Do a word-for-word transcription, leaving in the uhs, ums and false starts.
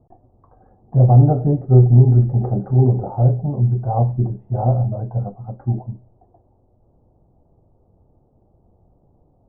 Der Wanderweg wird nun durch den Kanton unterhalten und bedarf jedes Jahr erneuter Reparaturen.